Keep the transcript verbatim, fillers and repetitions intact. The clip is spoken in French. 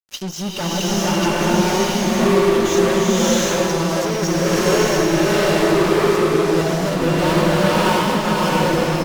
Physique